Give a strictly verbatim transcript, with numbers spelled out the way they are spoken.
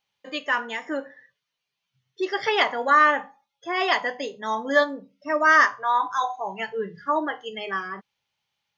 พฤติกรรมเนี้ยคือพี่ก็แค่อยากจะว่าแค่อยากจะติน้องเรื่องแค่ว่าน้องเอาของอย่างอื่นเข้ามากินในร้าน